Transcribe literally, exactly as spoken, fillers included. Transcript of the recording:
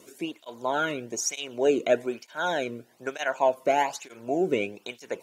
feet align the same way every time, no matter how fast you're moving into the